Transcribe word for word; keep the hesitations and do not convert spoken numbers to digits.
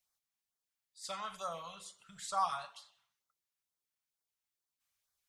Some of those who saw it